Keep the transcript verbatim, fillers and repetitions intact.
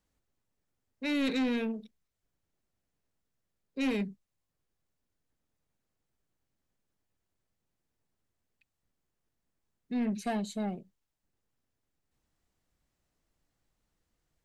อืมอืมอืมอืมใช่ใช่